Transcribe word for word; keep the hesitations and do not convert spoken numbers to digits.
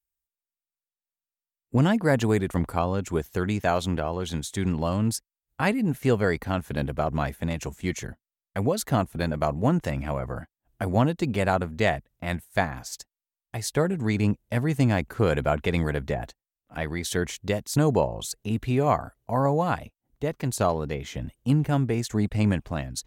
When I graduated from college with thirty thousand dollars in student loans, I didn't feel very confident about my financial future. I was confident about one thing, however. I wanted to get out of debt, and fast. I started reading everything I could about getting rid of debt. I researched debt snowballs, A P R, R O I, debt consolidation, income-based repayment plans,